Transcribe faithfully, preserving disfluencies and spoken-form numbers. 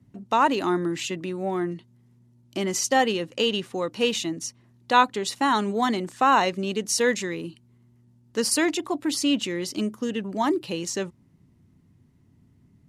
Body armor should be worn. In a study of eighty-four patients, doctors found one in five needed surgery. The surgical procedures included one case of